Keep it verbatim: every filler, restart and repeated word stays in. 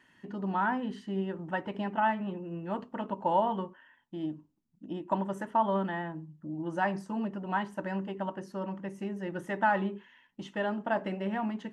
e tudo mais, e vai ter que entrar em, em outro protocolo e, e, como você falou, né, usar insumo e tudo mais, sabendo que aquela pessoa não precisa, e você está ali esperando para atender realmente